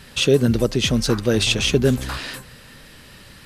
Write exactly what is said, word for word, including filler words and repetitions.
jeden dwa tysiące dwadzieścia siedem